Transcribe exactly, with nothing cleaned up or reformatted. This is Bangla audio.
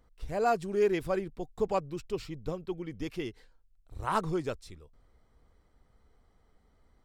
খেলা জুড়ে রেফারির পক্ষপাতদুষ্ট সিদ্ধান্তগুলি দেখে রাগ হয়ে যাচ্ছিল।